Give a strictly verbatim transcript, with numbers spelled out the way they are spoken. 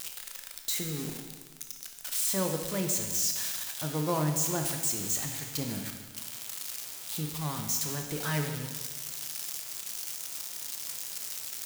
to fill the places of the Lawrence Leffertses and for dinner. He paused to let the irony